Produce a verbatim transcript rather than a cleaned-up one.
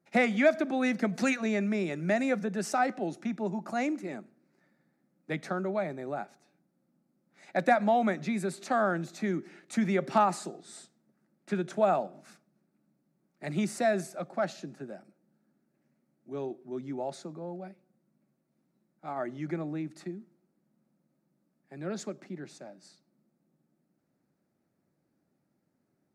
Hey, you have to believe completely in me. And many of the disciples, people who claimed him, they turned away and they left. At that moment, Jesus turns to, to the apostles, to the twelve, and he says a question to them. Will, will you also go away? Are you going to leave too? And notice what Peter says.